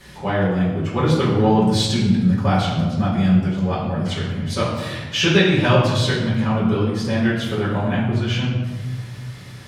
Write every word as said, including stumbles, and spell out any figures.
Acquire language. What is the role of the student in the classroom? That's not the end. There's a lot more that's written here. So, should they be held to certain accountability standards for their own acquisition?